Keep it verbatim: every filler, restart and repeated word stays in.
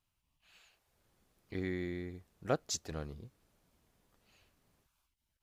えー、ラッチって何？